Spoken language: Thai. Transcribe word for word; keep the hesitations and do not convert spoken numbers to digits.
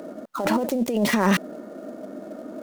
ขอโทษจริง ๆ ค่ะ